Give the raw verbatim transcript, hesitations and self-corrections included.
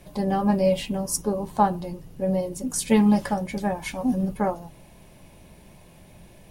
Denominational school funding remains extremely controversial in the province.